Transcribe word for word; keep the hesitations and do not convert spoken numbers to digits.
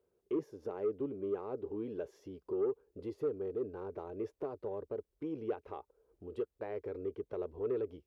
اس زائد المیعاد ہوئی لسی کو جسے میں نے نادانستہ طور پر پی لیا تھا مجھے قے کرنے کی طلب ہونے لگی۔